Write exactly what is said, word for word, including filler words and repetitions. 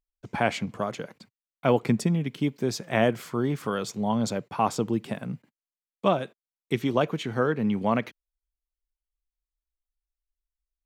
The Passion Project. I will continue to keep this ad-free for as long as I possibly can. But if you like what you heard and you want to